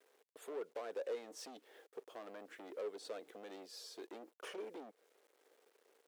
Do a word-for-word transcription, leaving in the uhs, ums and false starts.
forward by the A N C for parliamentary oversight committees, including